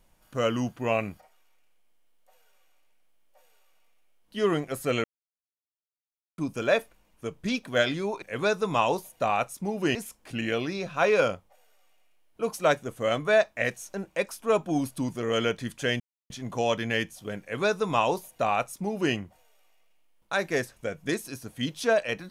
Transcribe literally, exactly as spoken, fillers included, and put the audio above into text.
per loop run. During acceleration to the left, the peak value whenever the mouse starts moving is clearly higher. Looks like the firmware adds an extra boost to the relative change in coordinates whenever the mouse starts moving. I guess that this is a feature added